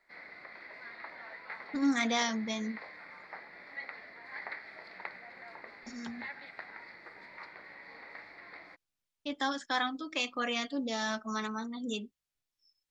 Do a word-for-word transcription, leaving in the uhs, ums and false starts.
Hmm, ada band. Hmm. Ya tahu sekarang tuh kayak Korea tuh udah kemana-mana jadi